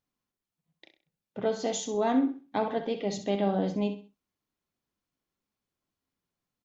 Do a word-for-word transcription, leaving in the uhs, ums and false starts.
Prozesuan, aurretik espero ez nituen